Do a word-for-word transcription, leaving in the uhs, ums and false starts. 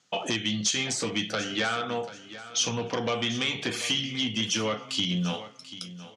e Vincenzo Vitagliano sono probabilmente figli di Gioacchino.